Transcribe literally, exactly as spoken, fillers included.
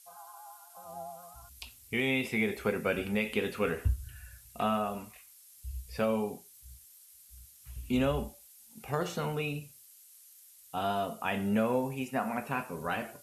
He needs to get a Twitter, buddy. Nick, get a Twitter. Um, so, you know, personally, uh, I know he's not my type of rapper.